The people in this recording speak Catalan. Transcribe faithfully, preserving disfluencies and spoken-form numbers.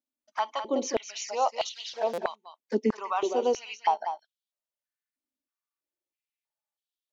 L'estat de conservació és bastant bo, tot i trobar-se deshabitada.